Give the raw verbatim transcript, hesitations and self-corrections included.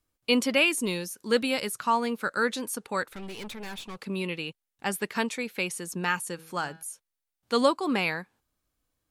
In today's news, Libya is calling for urgent support from the international community as the country faces massive floods. The local mayor,